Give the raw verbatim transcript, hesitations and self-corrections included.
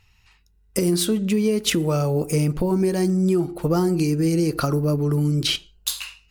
Ensujju y'ekiwaawo empoomera nnyo kubanga ebeera ekaluba bulungi.